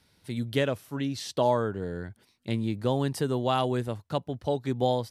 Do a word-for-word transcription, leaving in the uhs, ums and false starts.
if you get a free starter and you go into the WoW with a couple Pokeballs